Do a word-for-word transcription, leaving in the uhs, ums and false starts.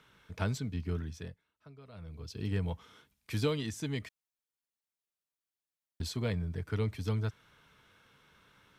단순 비교를 이제 한 거라는 거죠. 이게 뭐 규정이 있으면 수가 있는데 그런 규정 자체가